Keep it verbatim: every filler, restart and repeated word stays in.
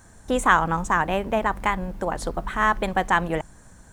พี่สาวน้องสาวได้ได้รับการตรวจสุขภาพเป็นประจำอยู่แล้ว